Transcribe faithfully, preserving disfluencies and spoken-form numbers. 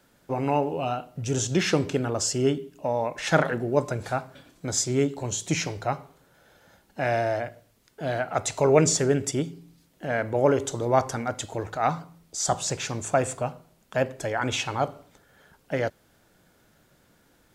ونو jurisdiction كنا لسيء أو شرع جواتنكا نسيء constitution كا article one seventy بقول تضبطن article كا subsection five كا قيبته يعني شنات أي